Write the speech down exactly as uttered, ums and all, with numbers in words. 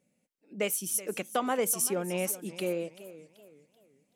decis- que toma decisiones y que